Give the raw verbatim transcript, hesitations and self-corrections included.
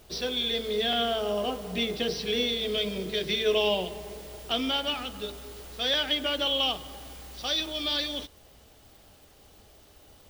سلم يا رب تسليما كثيرا. أما بعد، فيا عباد الله، خير ما يوصى